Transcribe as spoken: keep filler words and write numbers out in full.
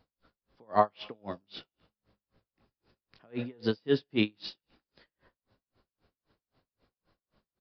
for our storms. How he gives us his peace